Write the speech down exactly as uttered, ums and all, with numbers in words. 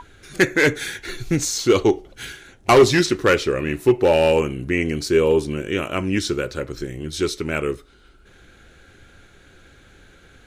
So I was used to pressure. I mean, football and being in sales, and you know, I'm used to that type of thing. It's just a matter of